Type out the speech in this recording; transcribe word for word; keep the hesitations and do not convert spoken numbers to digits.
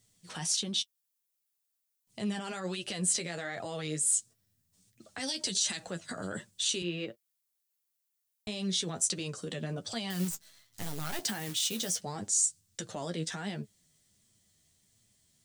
questions. And then on our weekends together, I always, I like to check with her. She, she wants to be included in the plans. And a lot of times she just wants the quality time.